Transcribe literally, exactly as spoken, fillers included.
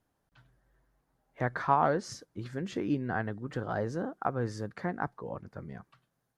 Herr Cars, ich wünsche Ihnen eine gute Reise, aber Sie sind kein Abgeordneter mehr.